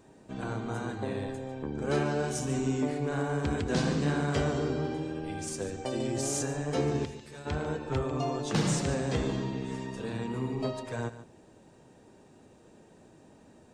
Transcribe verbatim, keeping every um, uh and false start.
A mane prázdnych nádania i sety sekat proč sve trenutka.